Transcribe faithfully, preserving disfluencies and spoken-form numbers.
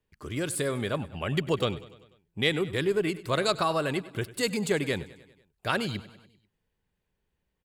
Courier సేవ మీద మండిపోతోంది. నేను డెలివరీ త్వరగా కావాలని ప్రత్యేకించి అడిగాను, కానీ ఇప్